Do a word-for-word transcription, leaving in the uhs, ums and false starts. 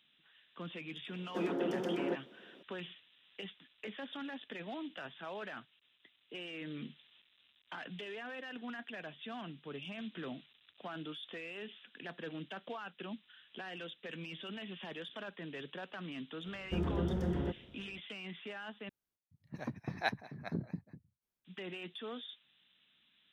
conseguirse un novio que la quiera. Pues es, esas son las preguntas. Ahora, eh, debe haber alguna aclaración. Por ejemplo, cuando ustedes, la pregunta cuatro, la de los permisos necesarios para atender tratamientos médicos y licencias en derechos